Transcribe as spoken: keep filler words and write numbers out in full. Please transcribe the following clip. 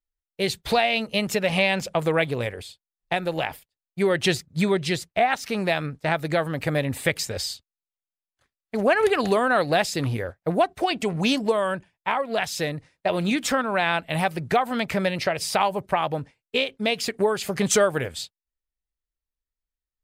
is playing into the hands of the regulators and the left. You are just you are just asking them to have the government come in and fix this. And when are we going to learn our lesson here? At what point do we learn our lesson that when you turn around and have the government come in and try to solve a problem, it makes it worse for conservatives?